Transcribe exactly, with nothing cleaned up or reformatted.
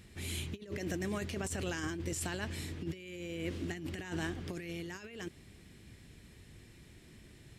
Y lo que entendemos es que va a ser la antesala de la entrada por el AVE. La